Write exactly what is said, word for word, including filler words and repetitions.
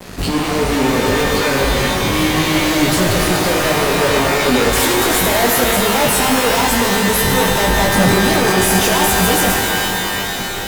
Стараются развивать самые разные виды спорта, как, например, сейчас здесь